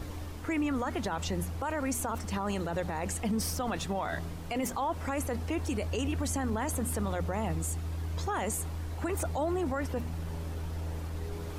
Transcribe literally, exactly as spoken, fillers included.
premium luggage options, buttery soft Italian leather bags, and so much more. And is all priced at fifty to eighty percent less than similar brands. Plus, Quince only works with